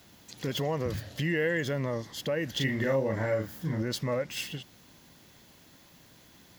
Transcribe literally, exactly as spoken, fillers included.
It's one of the few areas in the state that you can go and have, you know, this much